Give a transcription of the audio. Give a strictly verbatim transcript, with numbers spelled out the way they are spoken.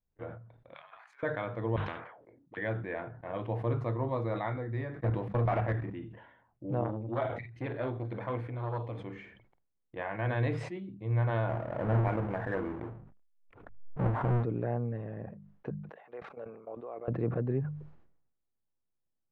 احكي لك على التجربه بتاعتي بجد. يعني انا لو اتوفرت تجربه زي اللي عندك ديت كانت اتوفرت على حاجات كتير، لا. ووقت كتير قوي كنت بحاول فيه ان انا ابطل سوشيال. يعني انا نفسي ان انا ان انا اتعلم من حاجه زي دي. الحمد لله ان تبقى عرفنا الموضوع بدري بدري.